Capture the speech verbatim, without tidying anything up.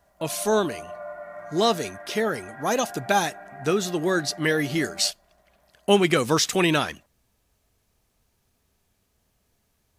affirming, loving, caring, right off the bat, those are the words Mary hears. On we go, verse twenty-nine.